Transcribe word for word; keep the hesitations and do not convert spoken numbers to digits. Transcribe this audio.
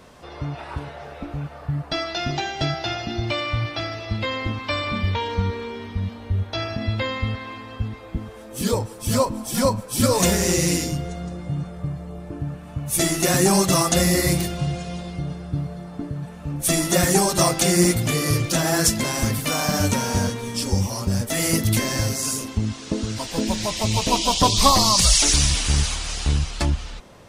Yo, yo, yo, yo, hey. Figyelj oda még, figyelj oda kik, mint tesznek veled, soha ne vétkezz.